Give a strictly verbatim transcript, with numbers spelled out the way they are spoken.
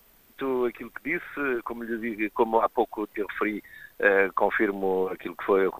Tudo aquilo que disse, como lhe digo, como há pouco te referi, uh, confirmo aquilo que foi